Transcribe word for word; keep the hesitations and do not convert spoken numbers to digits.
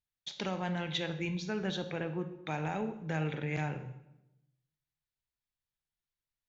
Es troben als jardins del desaparegut Palau del Real.